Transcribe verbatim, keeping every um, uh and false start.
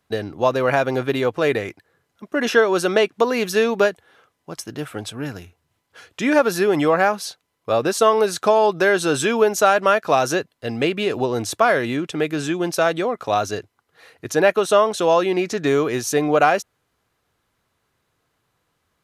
and while they were having a video playdate. I'm pretty sure it was a make-believe zoo, but what's the difference, really? Do you have a zoo in your house? Well, this song is called There's a Zoo Inside My Closet, and maybe it will inspire you to make a zoo inside your closet. It's an echo song, so all you need to do is sing what I